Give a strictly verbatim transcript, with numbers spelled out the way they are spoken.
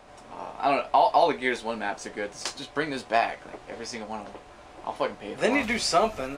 Uh, I don't know. All, all the Gears one maps are good. Just bring this back. Like, every single one of them. I'll fucking pay for it. They need to do something.